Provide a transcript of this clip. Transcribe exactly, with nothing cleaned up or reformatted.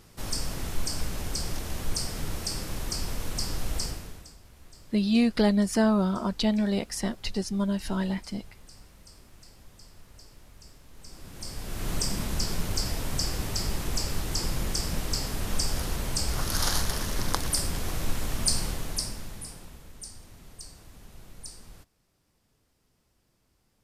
The euglenozoa are generally accepted as monophyletic.